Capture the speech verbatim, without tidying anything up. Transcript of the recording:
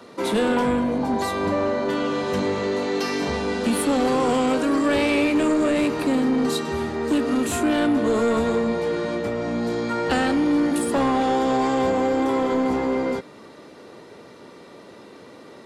Turns before the rain awakens, it will tremble and fall.